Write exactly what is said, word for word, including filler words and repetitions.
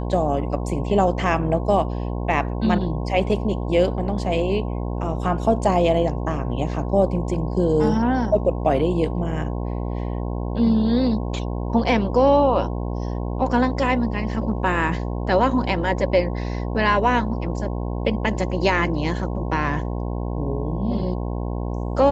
จ่ออยู่กับสิ่งที่เราทำแล้วก็แบบอืมันใช้มเทคนิคเยอะมันต้องใช้เอ่อความเข้าใจอะไรต่างๆอย่างเงี้ยค่ะก็จริงๆคืออ่ช่วยปลาดปล่อยได้เยอะมากอืมของแอมก็ออกกำลังกายเหมือนกันค่ะคุณปาแต่ว่าของแอมอาจจะเป็นเวลาว่างของแอมจะเป็นปั่นจักรยานอย่างเงี้ยค่ะคุณปาอือืมมก็